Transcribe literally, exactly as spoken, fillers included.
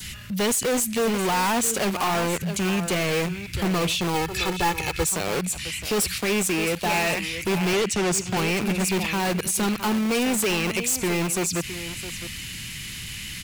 This is the last of our D-Day promotional comeback episodes. It feels crazy that we've made it to this point because we've had some amazing experiences with